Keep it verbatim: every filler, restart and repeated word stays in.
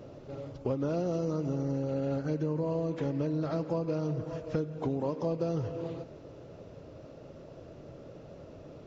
وما أدراك ما العقبة فك رقبة